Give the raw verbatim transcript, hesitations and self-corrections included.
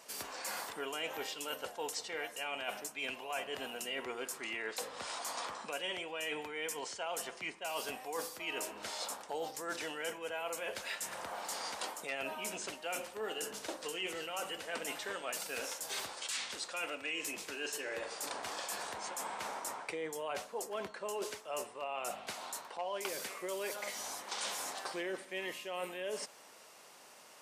relinquish and let the folks tear it down after being blighted in the neighborhood for years. But anyway, we were able to salvage a few thousand board feet of old virgin redwood out of it, and even some Doug fir that, believe it or not, didn't have any termites in it. It was kind of amazing for this area. So, okay, well, I put one coat of uh, polyacrylic clear finish on this.